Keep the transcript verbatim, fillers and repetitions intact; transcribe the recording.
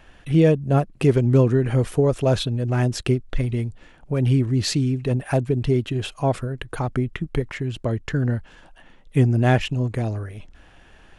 He had not given Mildred her fourth lesson in landscape painting when he received an advantageous offer to copy two pictures by Turner in the National Gallery.